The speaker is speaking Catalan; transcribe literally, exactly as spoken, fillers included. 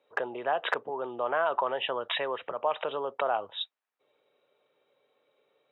Candidats que puguen donar a conèixer les seves propostes electorals.